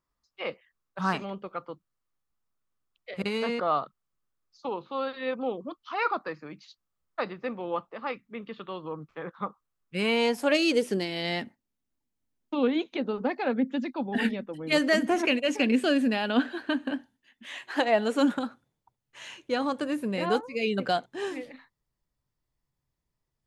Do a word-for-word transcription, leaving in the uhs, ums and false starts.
て指紋とか取って、はい、なんかそうそれでもう本当早かったですよ。いちかいで全部終わって、はい免許証どうぞみたいな。えー、それいいですね。そういいけどだからめっちゃ事故も多いんやと思いいや、ます。だ確かに確かにそうですね。あのはい、あの、その、いや、本当ですね。どっやちがいいのか。べえ